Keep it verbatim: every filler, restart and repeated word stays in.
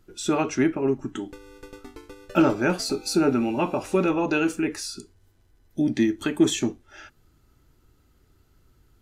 sera tué par le couteau. A l'inverse, cela demandera parfois d'avoir des réflexes, ou des précautions.